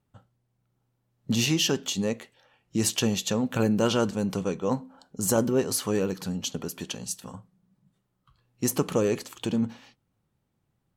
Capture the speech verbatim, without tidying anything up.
Dzisiejszy odcinek jest częścią kalendarza adwentowego Zadbaj o swoje elektroniczne bezpieczeństwo. Jest to projekt, w którym